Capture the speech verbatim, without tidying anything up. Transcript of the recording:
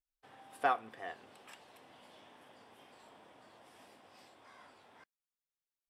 Fountain pen.